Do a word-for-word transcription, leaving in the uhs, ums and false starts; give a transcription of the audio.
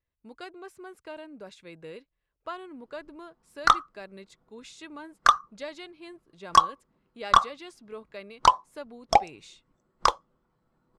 مُقدمس منٛز کرن دۄشوے دٔرۍ پنُن مُقدمہٕ ثٲبت کرنٕچ کوٗششہِ منٛز ججن ہٕنٛز جمٲژ یا ججس برٛونٛہہ کنہِ ثبوٗت پیش۔